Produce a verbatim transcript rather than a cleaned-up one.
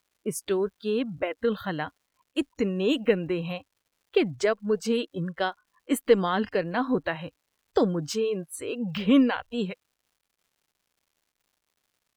Store کے بیت الخلاء اتنے گندے ہیں کہ جب مجھے ان کا استعمال کرنا ہوتا ہے تو مجھے ان سے گھن آتی ہے۔